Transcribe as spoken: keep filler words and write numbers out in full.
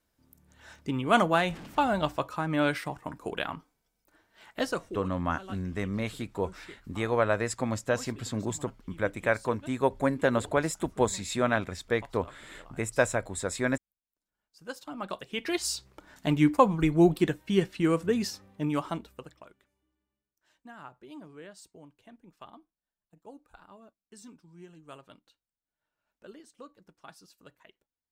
Then you run away, firing off a Kaimeo shot on cooldown. Autónoma de México. Diego Valadez, ¿cómo estás? Siempre es un gusto platicar contigo. Cuéntanos, ¿cuál es tu posición al respecto de estas acusaciones? So this time I got the headdress, and you probably will get a fair few of these in your hunt for the cloak. Now, being a rare spawn camping farm, a gold per hour isn't really relevant. But let's look at the prices for the cape.